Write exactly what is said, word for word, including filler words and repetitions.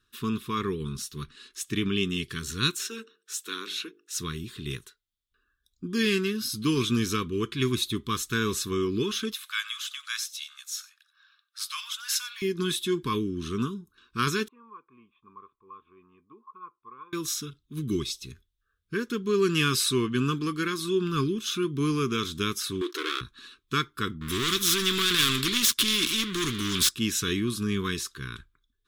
фанфаронство, стремление казаться старше своих лет. Дэнни с должной заботливостью поставил свою лошадь в конюшню гостиницы. С должной солидностью поужинал, а затем в отличном расположении духа отправился в гости. Это было не особенно благоразумно, лучше было дождаться утра, так как город занимали английские и бургундские союзные войска.